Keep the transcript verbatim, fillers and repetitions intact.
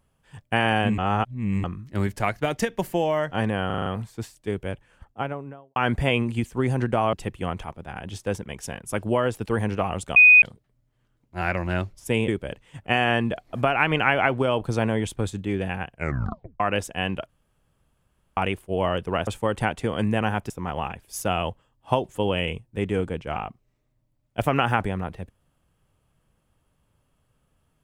And mm-hmm. um, and we've talked about tip before. I know. It's so stupid. I don't know. I'm paying you three hundred dollars tip you on top of that. It just doesn't make sense. Like, where is the three hundred dollars going? I don't know. Say stupid. And, but I mean, I, I will, because I know you're supposed to do that. Um. Artist and body for the rest for a tattoo. And then I have to in my life. So hopefully they do a good job. If I'm not happy, I'm not tipping.